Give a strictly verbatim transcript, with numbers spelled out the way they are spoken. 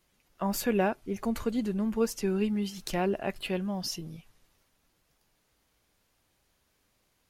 En cela, il contredit de nombreuses théories musicales actuellement enseignées.